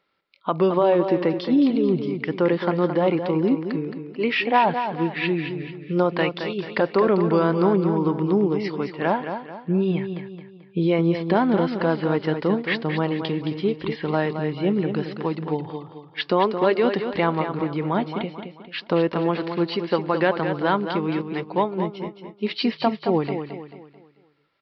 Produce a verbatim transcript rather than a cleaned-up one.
А бывают и такие люди, которых оно дарит улыбкой лишь раз в их жизни, но таких, которым бы оно не улыбнулось хоть раз, нет. Я не стану рассказывать о том, что маленьких детей присылает на землю Господь Бог, что Он кладет их прямо в груди матери, что это может случиться в богатом замке, в уютной комнате и в чистом поле.